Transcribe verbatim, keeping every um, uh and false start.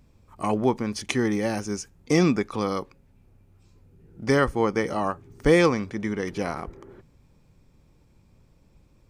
are whooping security asses in the club. Therefore, they are failing to do their job.